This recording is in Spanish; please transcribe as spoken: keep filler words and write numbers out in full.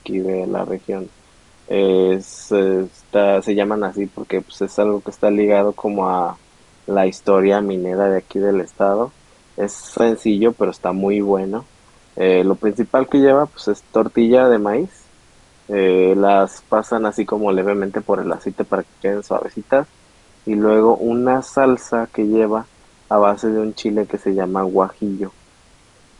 aquí de la región. Es, está, se llaman así porque pues, es algo que está ligado como a la historia minera de aquí del estado. Es sencillo, pero está muy bueno. Eh, lo principal que lleva pues es tortilla de maíz. Eh, las pasan así como levemente por el aceite para que queden suavecitas. Y luego una salsa que lleva a base de un chile que se llama guajillo.